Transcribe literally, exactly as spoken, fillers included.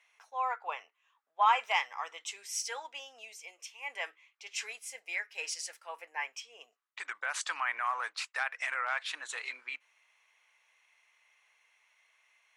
chloroquine. Why then are the two still being used in tandem to treat severe cases of COVID nineteen? To the best of my knowledge, that interaction is an in vitro.